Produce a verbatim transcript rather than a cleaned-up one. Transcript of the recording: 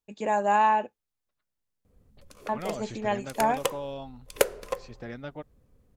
me quiera dar antes bueno, de si finalizar. Con... Si estarían de acuerdo